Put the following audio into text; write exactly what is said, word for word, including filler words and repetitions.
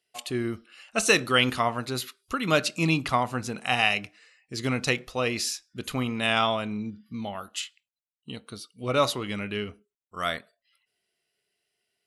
to, I said grain conferences, pretty much any conference in ag is going to take place between now and March. You know, because what else are we going to do? Right.